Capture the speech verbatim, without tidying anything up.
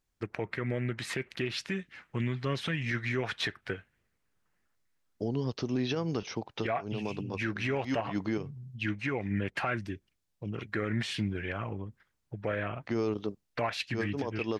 The Pokemon'lu bir set geçti. Ondan sonra Yu-Gi-Oh çıktı. Onu hatırlayacağım da çok da Ya oynamadım bak. Yu-Gi-Oh Yu-Gi-Oh! da Yu-Gi-Oh! Yu-Gi-Oh metaldi. Onu görmüşsündür ya. O, o bayağı Gördüm. taş Gördüm, gibiydi. hatırladım.